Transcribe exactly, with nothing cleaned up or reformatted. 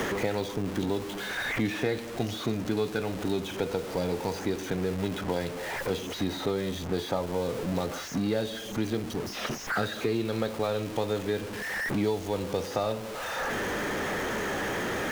quem era o segundo piloto, e o Checo, como segundo piloto, era um piloto espetacular. Ele conseguia defender muito bem as posições, deixava o Max, e acho que, por exemplo, acho que aí na McLaren pode haver, e houve o ano passado,